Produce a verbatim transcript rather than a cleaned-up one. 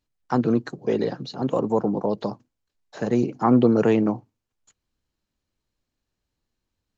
عنده نيكو ويليامز، عنده الفارو موراتا، فريق عنده ميرينو.